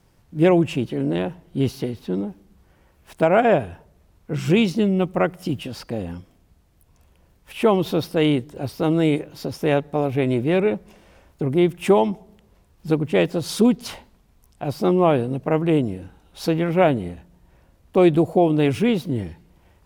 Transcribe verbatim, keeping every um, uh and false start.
вероучительная, естественно. Вторая – жизненно-практическая. В чем состоит, основные состоят положения веры, другие в чем заключается суть, основное направление, содержание той духовной жизни,